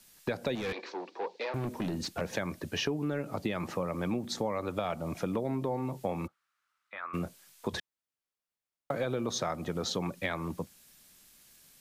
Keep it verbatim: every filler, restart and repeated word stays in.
Detta ger en kvot på en polis per femtio personer att jämföra med motsvarande värden för London om en på tre eller Los Angeles som en på